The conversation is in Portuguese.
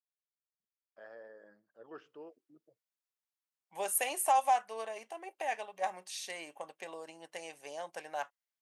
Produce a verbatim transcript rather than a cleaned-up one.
É, é gostoso. Você em Salvador aí também pega lugar muito cheio, quando o Pelourinho tem evento ali na